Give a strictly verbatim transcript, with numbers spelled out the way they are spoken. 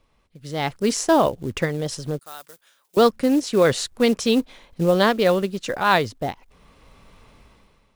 "Exactly so," returned Missus Micawber. "Wilkins, you are squinting, and will not be able to get your eyes back."